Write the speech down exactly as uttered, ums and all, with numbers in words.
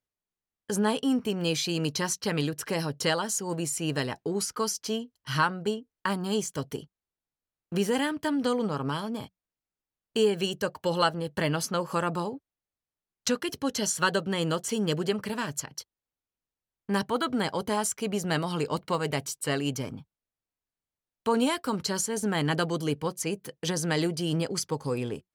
S najintímnejšími časťami ľudského tela súvisí veľa úzkosti, hanby a neistoty. Vyzerám tam dolu normálne? Je výtok pohlavne prenosnou chorobou? Čo keď počas svadobnej noci nebudem krvácať? Na podobné otázky by sme mohli odpovedať celý deň. Po nejakom čase sme nadobudli pocit, že sme ľudí neuspokojili.